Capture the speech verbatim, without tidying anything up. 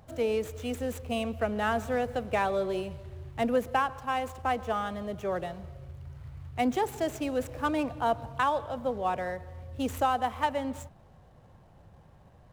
In those days Jesus came from Nazareth of Galilee and was baptized by John in the Jordan. And just as he was coming up out of the water, he saw the heavens